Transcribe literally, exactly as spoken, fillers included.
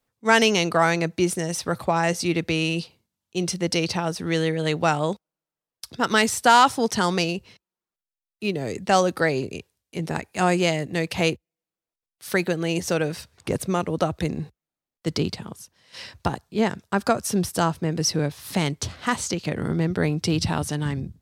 running and growing a business requires you to be into the details really, really well. But my staff will tell me, you know, they'll agree in that, oh yeah, no, Kate frequently sort of gets muddled up in the details. But yeah, I've got some staff members who are fantastic at remembering details, and I'm